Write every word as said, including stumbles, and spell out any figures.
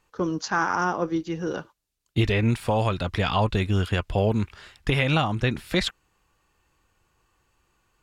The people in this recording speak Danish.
kommentarer og vittigheder. Et andet forhold, der bliver afdækket i rapporten, det handler om den fisk